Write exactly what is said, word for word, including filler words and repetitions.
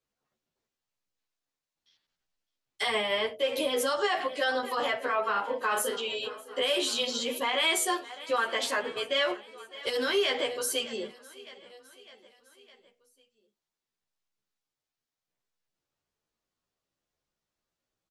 É, tem que resolver, porque eu não vou reprovar por causa de três dias de diferença que o atestado me deu. Eu não ia ter conseguido.